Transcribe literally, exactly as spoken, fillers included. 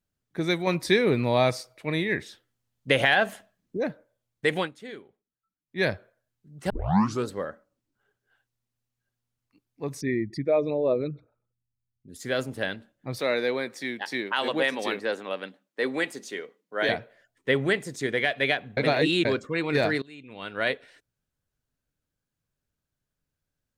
Because they've won two in the last twenty years. They have? Yeah. They've won two. Yeah. Tell me who those were. Let's see. twenty eleven. It was twenty ten. I'm sorry. They went to two. Alabama won twenty eleven. They went to two, right? Yeah. They went to two. They got they got an lead with twenty-one to three lead in one, right?